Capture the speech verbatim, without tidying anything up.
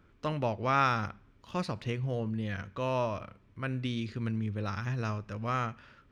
ต้องบอกว่าข้อสอบ Take Home เนี่ยก็มันดีคือมันมีเวลาให้เราแต่ว่า